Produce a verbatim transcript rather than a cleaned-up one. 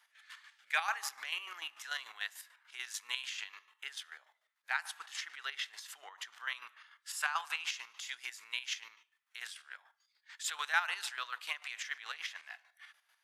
God is mainly dealing with his nation, Israel. That's what the tribulation is for, to bring salvation to his nation, Israel. So without Israel, there can't be a tribulation then.